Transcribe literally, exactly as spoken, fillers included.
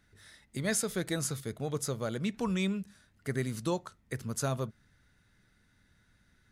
אם יש ספק, אין ספק, כמו בצבא, למי פונים כדי לבדוק את מצב